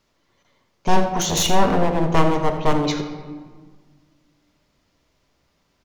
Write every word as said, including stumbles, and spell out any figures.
Té en possessió una vintena de premis.